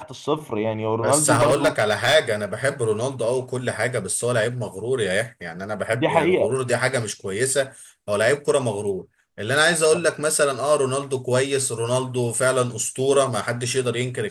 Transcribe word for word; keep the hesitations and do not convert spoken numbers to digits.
الصفر يعني، بس ورونالدو هقول لك برضو. على حاجة، أنا بحب رونالدو أه وكل حاجة، بس هو لعيب مغرور يا يحيى، يعني أنا دي بحب، يعني حقيقة. الغرور دي حاجة مش كويسة. هو لعيب كرة مغرور. اللي أنا عايز أقول لك مثلا أه رونالدو كويس، رونالدو فعلا أسطورة، ما حدش يقدر ينكر